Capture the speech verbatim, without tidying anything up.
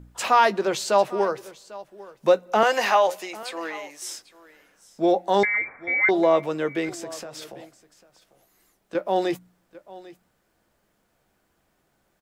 tied to their self-worth. But unhealthy threes will only love when they're being successful. They're only